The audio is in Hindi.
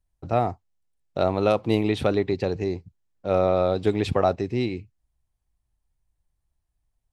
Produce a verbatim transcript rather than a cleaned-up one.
था। अ, मतलब अपनी इंग्लिश वाली टीचर थी, अ, जो इंग्लिश पढ़ाती थी।